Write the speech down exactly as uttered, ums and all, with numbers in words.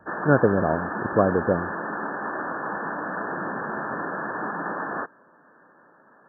Nothing at all, replied the dog.